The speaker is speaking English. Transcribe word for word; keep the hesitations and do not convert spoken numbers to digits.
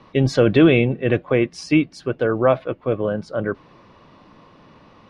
In so doing, it equates seats with their rough equivalents under